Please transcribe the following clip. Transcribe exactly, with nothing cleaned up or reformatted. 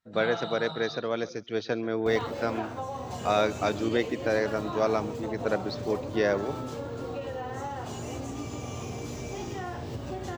बड़े से बड़े प्रेशर वाले सिचुएशन में वो एकदम अ, अजूबे की तरह एकदम ज्वालामुखी की तरह विस्फोट किया है वो।